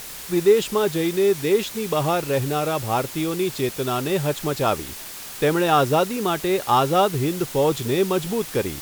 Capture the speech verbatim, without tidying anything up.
વિદેશમાં જઈને દેશની બહાર રહેનારા ભારતીયોની ચેતનાને હચમચાવી. તેમણે આઝાદી માટે આઝાદ હિંદ ફૌજને મજબૂત કરી.